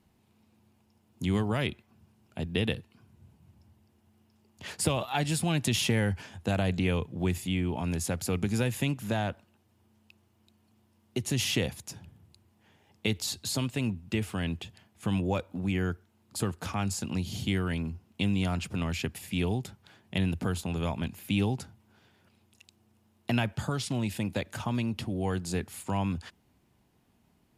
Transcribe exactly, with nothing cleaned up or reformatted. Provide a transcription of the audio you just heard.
You were right. I did it. So I just wanted to share that idea with you on this episode because I think that it's a shift. It's something different from what we're sort of constantly hearing in the entrepreneurship field and in the personal development field. And I personally think that coming towards it from